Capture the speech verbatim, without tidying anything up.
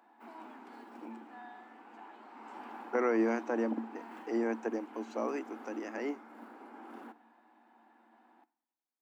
Pero ellos estarían, ellos estarían pausados y tú estarías ahí.